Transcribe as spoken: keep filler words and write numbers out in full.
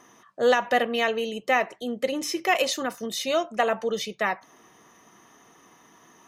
La permeabilitat intrínseca és una funció de la porositat.